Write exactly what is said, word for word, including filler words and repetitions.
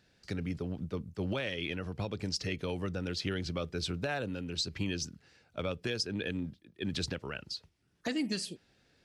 going to be the, the the way. And if Republicans take over, then there's hearings about this or that, and then there's subpoenas about this, and, and, and it just never ends. I think this